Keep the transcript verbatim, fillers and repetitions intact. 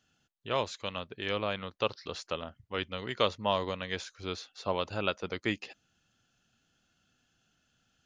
Jaoskonnad ei ole ainult tartlastele, vaid nagu igas maakonnakeskuses saavad hääletada kõik.